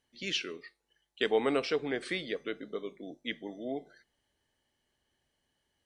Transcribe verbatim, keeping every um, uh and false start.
διοικήσεως και επομένως έχουν φύγει από το επίπεδο του Υπουργού